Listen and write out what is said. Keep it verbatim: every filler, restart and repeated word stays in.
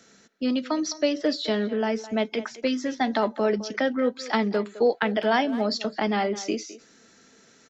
Uniform spaces generalize metric spaces and topological groups, and therefore underlie most of analysis.